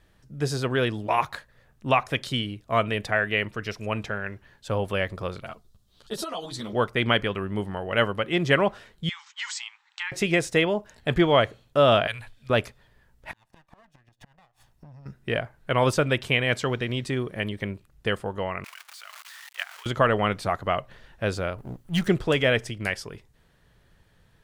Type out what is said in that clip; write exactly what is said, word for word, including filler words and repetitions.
This is a really lock lock the key on the entire game for just one turn, so hopefully I can close it out. It's not always going to work. They might be able to remove them or whatever, but in general, you've you've seen Galaxy gets stable, and people are like, uh, and like, yeah, and all of a sudden they can't answer what they need to, and you can therefore go on and win. So, yeah, it was a card I wanted to talk about as a you can play Galaxy nicely.